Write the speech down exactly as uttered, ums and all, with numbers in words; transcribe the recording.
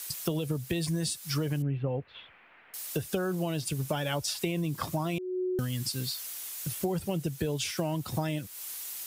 deliver business-driven results. The third one is to provide outstanding client experiences. The fourth one, to build strong client